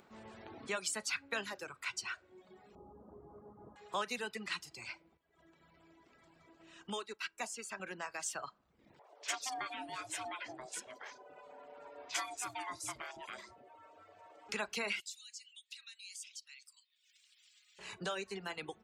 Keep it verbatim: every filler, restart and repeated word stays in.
여기서 작별하도록 하자. 어디로든 가도 돼. 모두 바깥 세상으로 나가서 당신만을 위한 생활 한 번씩은 전사들로서가 아니라 그렇게 주어진 목표만 위해 살지 말고 너희들만의 목